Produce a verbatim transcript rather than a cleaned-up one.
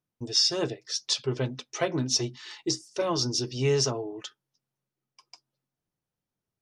in the cervix to prevent pregnancy is thousands of years old.